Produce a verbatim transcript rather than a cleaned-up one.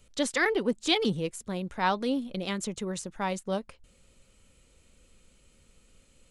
Just earned it with Ginny, he explained proudly, in answer to her surprised look.